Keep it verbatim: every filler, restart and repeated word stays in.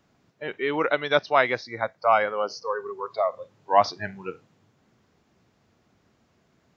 It, it would. I mean, that's why I guess he had to die. Otherwise, the story would have worked out. Like Ross and him would have